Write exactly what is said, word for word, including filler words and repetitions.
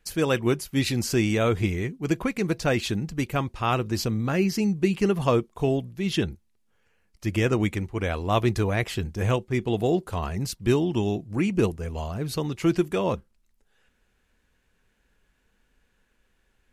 It's Phil Edwards, Vision C E O here, with a quick invitation to become part of this amazing beacon of hope called Vision. Together we can put our love into action to help people of all kinds build or rebuild their lives on the truth of God.